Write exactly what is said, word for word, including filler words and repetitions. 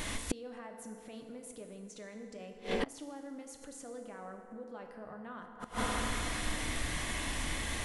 Theo had some faint misgivings during the day as to whether Miss Priscilla Gower would like her or not.